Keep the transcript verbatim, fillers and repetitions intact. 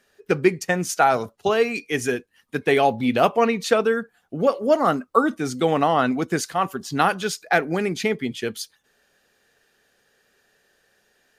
the Big Ten style of play? Is it that they all beat up on each other? What what on earth is going on with this conference, not just at winning championships?